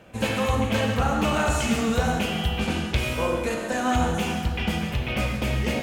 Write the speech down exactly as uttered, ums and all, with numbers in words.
Contemplando la ciudad, ¿por qué te vas?